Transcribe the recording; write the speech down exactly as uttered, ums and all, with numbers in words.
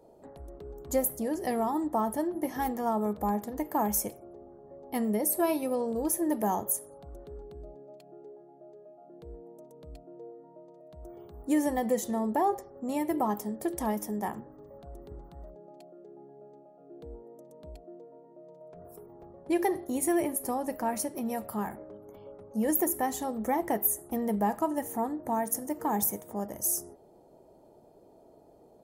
Just use a round button behind the lower part of the car seat. In this way you will loosen the belts. Use an additional belt near the button to tighten them. You can easily install the car seat in your car. Use the special brackets in the back of the front parts of the car seat for this.